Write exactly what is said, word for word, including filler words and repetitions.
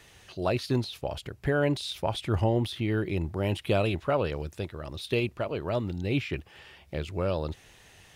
licensed foster parents, foster homes here in Branch County, and probably, I would think, around the state, probably around the nation as well. And